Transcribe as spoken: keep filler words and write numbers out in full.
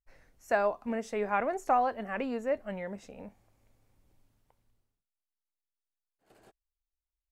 So I'm going to show you how to install it and how to use it on your machine.